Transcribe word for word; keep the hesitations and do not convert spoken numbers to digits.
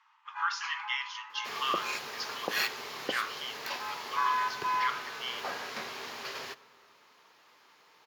A person engaged in jihad is called mujahid. The plural is mujahideen.